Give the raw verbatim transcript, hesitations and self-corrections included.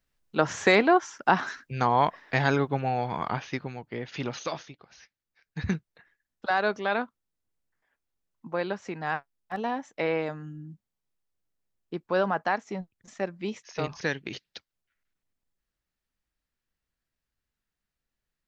¿Los celos? Ah, No, es algo como así como que filosófico, así. claro, claro. Vuelo sin alas, em, y puedo matar sin ser Sin visto. ser visto.